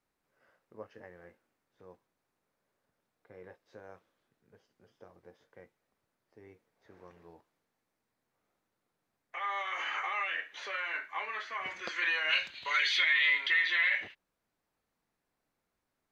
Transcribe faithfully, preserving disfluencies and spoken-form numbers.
we watch it anyway. So okay, let's uh, let's let's start with this. Okay, three, two, one, go. Uh, all right. So I want to start off this video by saying, J J.